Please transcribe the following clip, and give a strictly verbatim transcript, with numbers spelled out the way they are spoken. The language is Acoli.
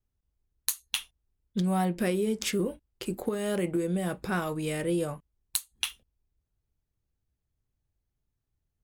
Nywal pa Yecu kikwero i dwe me apar wi aryo.